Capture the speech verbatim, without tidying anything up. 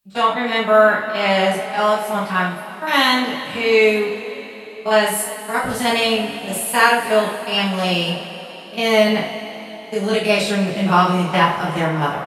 don't remember is Elliot's longtime friend who was representing the Satterfield family in the litigation involving the death of their mother.